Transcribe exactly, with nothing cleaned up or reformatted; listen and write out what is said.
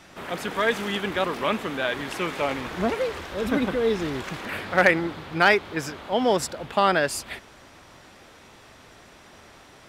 I'm surprised we even got a run from that. He was so tiny. Right? That's pretty crazy. All right, night is almost upon us.